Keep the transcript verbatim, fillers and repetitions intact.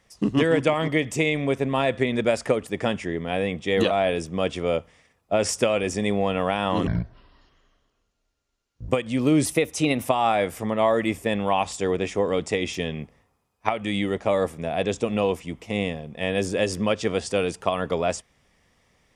they're a darn good team with, in my opinion, the best coach in the country. I mean, I think Jay yeah. Wright is as much of a, a stud as anyone around. Mm-hmm. But you lose fifteen and five from an already thin roster with a short rotation. How do you recover from that? I just don't know if you can. And as as much of a stud as Connor Gillespie.